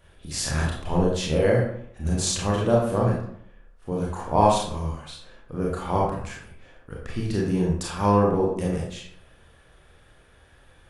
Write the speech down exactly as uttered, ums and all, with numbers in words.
He sat upon a chair, and then started up from it, for the crossbars of the carpentry repeated the intolerable image.